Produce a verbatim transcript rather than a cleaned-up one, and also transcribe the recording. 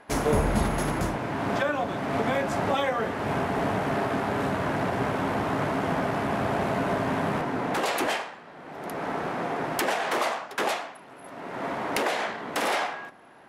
Gentlemen, commence firing.